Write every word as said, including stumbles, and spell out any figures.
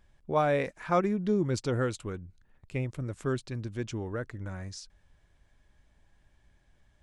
"Why, how do you do, Mister Hurstwood?" came from the first individual recognized.